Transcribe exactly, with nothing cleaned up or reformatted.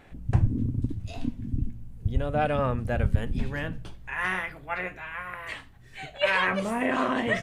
You know that um that event you ran? Ah, what is that? Ah, my eyes.